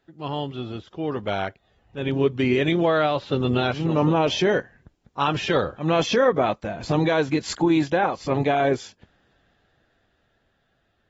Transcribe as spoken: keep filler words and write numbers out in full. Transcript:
Mahomes is his quarterback than he would be anywhere else in the national. I'm not sure. I'm sure. I'm not sure about that. Some guys get squeezed out. Some guys